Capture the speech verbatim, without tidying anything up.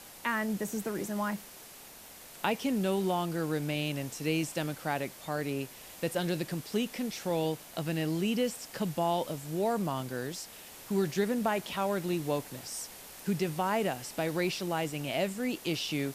and this is the reason why. I can no longer remain in today's Democratic Party that's under the complete control of an elitist cabal of warmongers who are driven by cowardly wokeness, who divide us by racializing every issue